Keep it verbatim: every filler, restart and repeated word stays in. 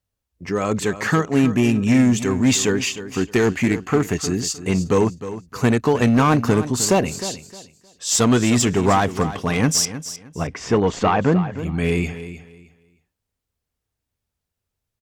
Drugs are currently being used or researched for therapeutic purposes in both clinical and non-clinical settings. Some of these are derived from plants, like psilocybin. You may